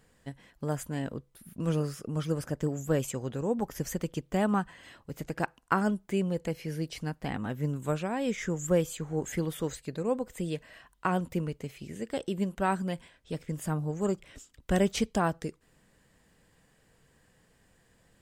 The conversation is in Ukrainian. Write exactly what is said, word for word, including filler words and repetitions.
Власне, от, можливо, можливо сказати, увесь його доробок – це все-таки тема, оця така антиметафізична тема. Він вважає, що весь його філософський доробок – це є антиметафізика, і він прагне, як він сам говорить, перечитати